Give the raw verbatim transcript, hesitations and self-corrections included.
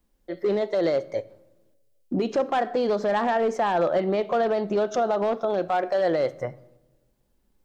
Delfines Celeste. Dicho partido será realizado el miércoles veintiocho de agosto en el Parque del Este.